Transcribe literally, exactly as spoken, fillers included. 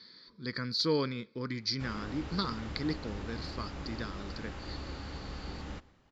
le canzoni originali, ma anche le cover fatte da altre.